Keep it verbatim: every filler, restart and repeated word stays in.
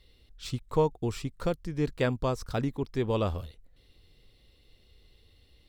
শিক্ষক ও শিক্ষার্থীদের ক্যাম্পাস খালি করতে বলা হয়।